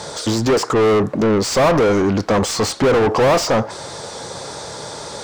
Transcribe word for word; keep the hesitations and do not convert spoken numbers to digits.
с детского сада или там со с первого класса